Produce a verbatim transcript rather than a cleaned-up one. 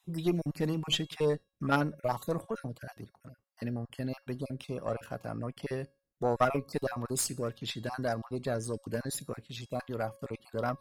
دیگه ممکنه این باشه که من رفتار خودم رو تعدیل کنم. یعنی ممکنه بگم که آره خطرناکه، باورم که در مورد سیگار کشیدن، در مورد جذاب بودن سیگار کشیدن یا رفتاری که دارم